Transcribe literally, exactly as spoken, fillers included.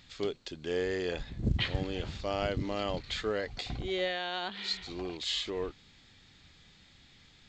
foot today. Uh, only a five mile trek. Yeah. Just a little short